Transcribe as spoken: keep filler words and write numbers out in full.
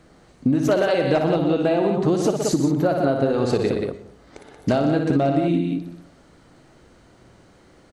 نصلاء الداخل بالله يوم توسق سجمتات ناتوسديهم نعم نتمالي